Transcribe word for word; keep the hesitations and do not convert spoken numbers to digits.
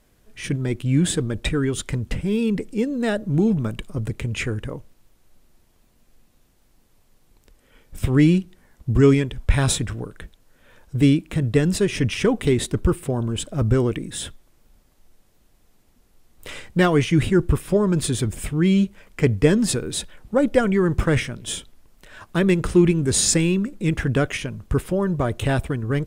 should make use of materials contained in that movement of the concerto. Three, brilliant passage work. The cadenza should showcase the performer's abilities. Now, as you hear performances of three cadenzas, write down your impressions. I'm including the same introduction performed by Catherine Renck